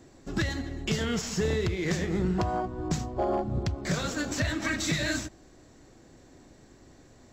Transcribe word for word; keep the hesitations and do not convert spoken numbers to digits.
Been insane, 'cause the temperature's